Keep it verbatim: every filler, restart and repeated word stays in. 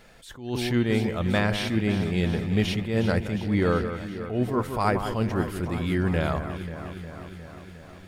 School shooting, a mass shooting in Michigan. I think we are over five hundred for the year now.